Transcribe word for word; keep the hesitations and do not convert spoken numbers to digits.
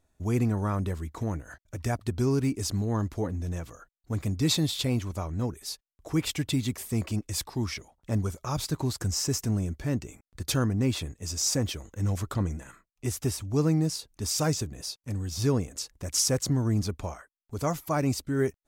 waiting around every corner, adaptability is more important than ever. When conditions change without notice, quick strategic thinking is crucial. And with obstacles consistently impending, determination is essential in overcoming them. It's this willingness, decisiveness, and resilience that sets Marines apart. With our fighting spirit,